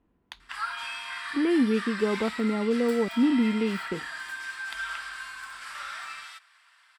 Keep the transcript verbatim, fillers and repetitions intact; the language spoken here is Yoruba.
Ilé-ìwé gíga Ọbáfẹ́mi Awólọ́wọ̀ nílùú Ilé-Ifẹ̀.